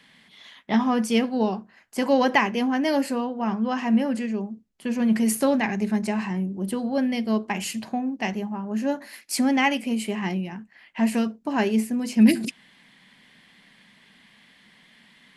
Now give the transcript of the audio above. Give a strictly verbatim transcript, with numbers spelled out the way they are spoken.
然后结果结果我打电话，那个时候网络还没有这种，就是说你可以搜哪个地方教韩语，我就问那个百事通打电话，我说请问哪里可以学韩语啊？他说不好意思，目前没有